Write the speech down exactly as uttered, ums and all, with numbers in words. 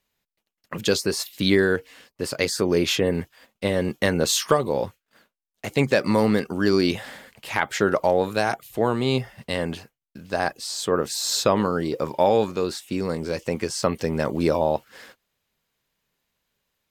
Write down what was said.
of just this fear, this isolation, and and the struggle. I think that moment really captured all of that for me, and that sort of summary of all of those feelings, I think, is something that we all